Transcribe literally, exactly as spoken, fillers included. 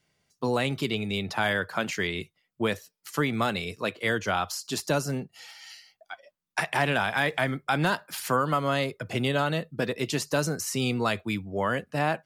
blanketing the entire country with free money, like airdrops, just doesn't, I, I don't know. I, I'm I'm not firm on my opinion on it, but it just doesn't seem like we warrant that